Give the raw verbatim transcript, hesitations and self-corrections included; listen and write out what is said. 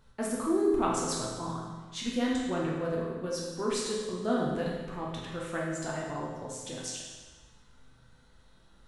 As the cooling process went on, she began to wonder whether it was worsted alone that had prompted her friend's diabolical suggestion.